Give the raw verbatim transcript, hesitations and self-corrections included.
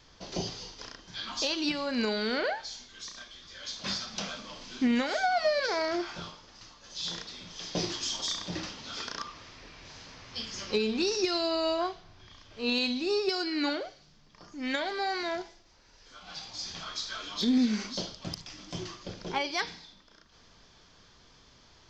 Elio, non. Non, non, non. Elio. Elio, non. Non, non, non. Mmh. Allez, viens.